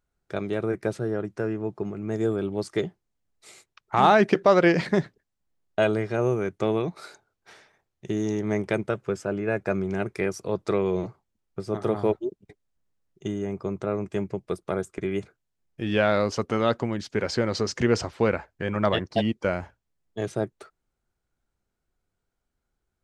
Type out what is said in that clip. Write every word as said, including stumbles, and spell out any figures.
cambiar de casa y ahorita vivo como en medio del bosque, ¡Ay, qué padre! alejado de todo. Y me encanta pues salir a caminar, que es otro, pues otro Ajá. hobby, y encontrar un tiempo pues para escribir. Y ya, o sea, te da como inspiración, o sea, escribes afuera, en una Exacto. banquita. Exacto.